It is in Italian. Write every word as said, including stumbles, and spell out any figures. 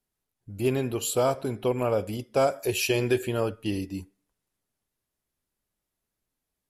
Viene indossato intorno alla vita e scende fino ai piedi.